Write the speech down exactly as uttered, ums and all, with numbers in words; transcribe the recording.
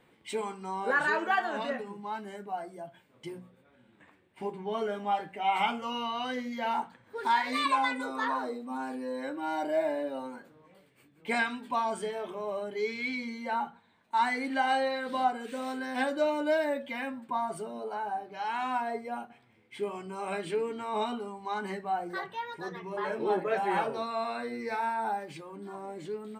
Sono mane bahia. Football marca haloya. Ailano vai mare mare. Campus goria. Aila bar dole dole campus lagaya. Sono sono mane bahia. Football marca haloya. Sono sono.